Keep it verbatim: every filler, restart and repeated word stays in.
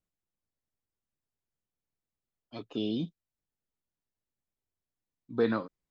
Ok. Bueno,